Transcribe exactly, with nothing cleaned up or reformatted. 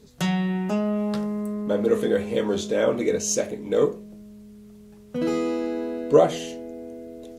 My middle finger hammers down to get a second note. Brush.